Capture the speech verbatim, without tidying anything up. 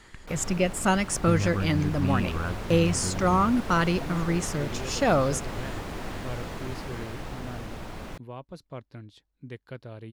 is to get sun exposure in the morning. A strong body of research shows वापस परतन च दिक्कत आ रही